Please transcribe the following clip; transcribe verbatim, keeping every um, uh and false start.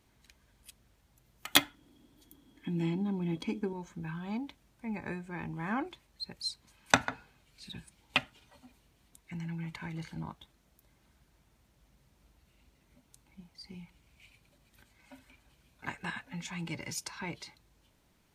And then I'm going to take the wool from behind, bring it over and round, so it's sort of, and then I'm going to tie a little knot. Can you see? Like that, and try and get it as tight